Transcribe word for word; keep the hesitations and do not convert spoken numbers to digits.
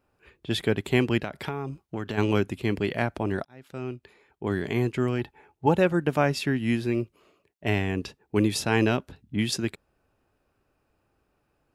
Just go to Cambly dot com or download the Cambly app on your iPhone or your Android, whatever device you're using. And when you sign up, use the